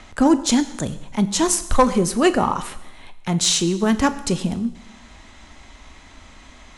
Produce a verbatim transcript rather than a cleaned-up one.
Go gently and just pull his wig off." And she went up to him